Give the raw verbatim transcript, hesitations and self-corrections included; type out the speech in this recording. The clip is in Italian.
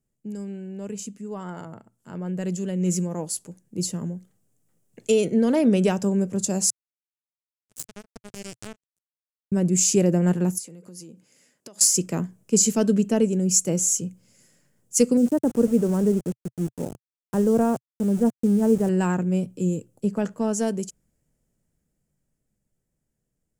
non, non riesci più a, a mandare giù l'ennesimo rospo, diciamo. E non è immediato come processo prima di uscire da una relazione così tossica, che ci fa dubitare di noi stessi. Se cominciate a porvi domande di questo tipo, allora sono già segnali d'allarme e, e qualcosa dec-